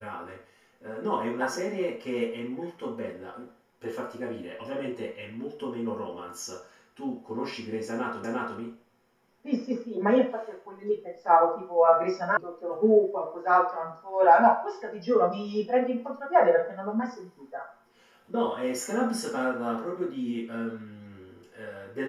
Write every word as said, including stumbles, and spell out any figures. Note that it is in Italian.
Uh, no, è una serie che è molto bella, per farti capire, ovviamente è molto meno romance. Tu conosci Grey's Anatomy? Sì, sì, sì, ma io infatti a quelli lì pensavo tipo a Grey's Anatomy, Doctor Who, qualcos'altro ancora. No, questa ti giuro, mi prendi in contropiede perché non l'ho mai sentita. No, eh, Scrubs parla proprio di um, uh, del